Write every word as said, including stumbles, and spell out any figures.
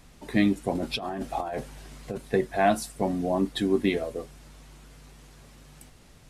smoking from a giant pipe that they pass from one to the other.